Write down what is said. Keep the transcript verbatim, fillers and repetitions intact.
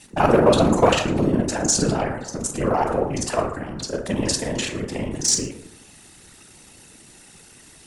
Now there was unquestionably an intense desire since the arrival of these telegrams that Phineas Finch should retain his seat.